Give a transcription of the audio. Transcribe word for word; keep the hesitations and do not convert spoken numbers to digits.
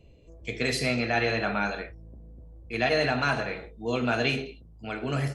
que crece en el área de la madre. El área de la madre, World Madrid, como algunos